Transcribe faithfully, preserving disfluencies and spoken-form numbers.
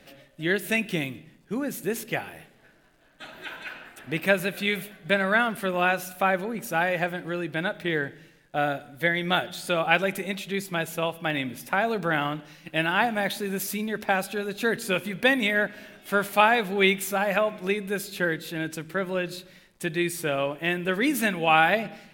you're thinking, who is this guy? Because if you've been around for the last five weeks, I haven't really been up here uh, very much. So I'd like to introduce myself. My name is Tyler Brown, and I am actually the senior pastor of the church. So if you've been here for five weeks, I help lead this church, and it's a privilege to do so. And the reason why